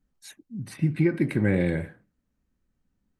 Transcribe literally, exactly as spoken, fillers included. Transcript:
Sí, fíjate que me,